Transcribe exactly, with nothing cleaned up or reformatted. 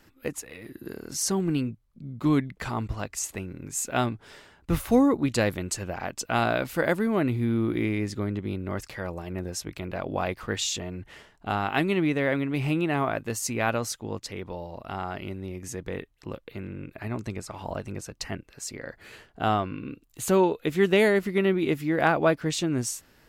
it's uh, so many good, complex things. Um, before we dive into that, uh, for everyone who is going to be in North Carolina this weekend at Y Christian, uh, I'm going to be there. I'm going to be hanging out at the Seattle School table uh, in the exhibit. In I don't think it's a hall. I think it's a tent this year. Um, so if you're there, if you're going to be, if you're at Y Christian this